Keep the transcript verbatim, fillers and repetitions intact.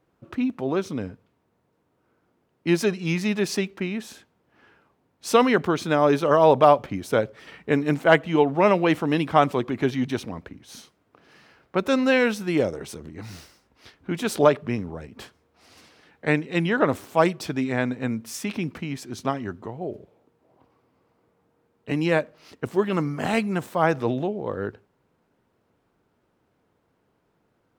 people, isn't it? Is it easy to seek peace? Some of your personalities are all about peace. That, and in fact, you'll run away from any conflict because you just want peace. But then there's the others of you who just like being right. And, and you're going to fight to the end, and seeking peace is not your goal. And yet, if we're going to magnify the Lord,